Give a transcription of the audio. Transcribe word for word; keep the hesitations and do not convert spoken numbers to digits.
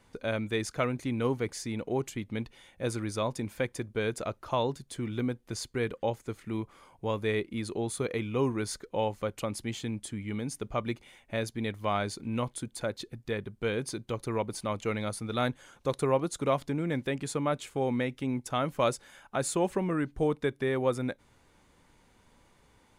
Um, there is currently no vaccine or treatment. As a result, infected birds are culled to limit the spread of the flu, while there is also a low risk of uh, transmission to humans. The public has been advised not to touch dead birds. Doctor Roberts now joining us on the line. Doctor Roberts, good afternoon, and thank you so much for making time for us. I saw from a report that there was an